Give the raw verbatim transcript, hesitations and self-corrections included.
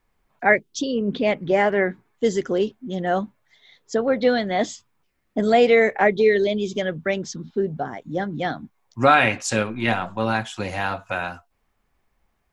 our team can't gather physically, you know. So we're doing this. And later, our dear Lindy's going to bring some food by. Yum, yum. Right. So, yeah, we'll actually have uh,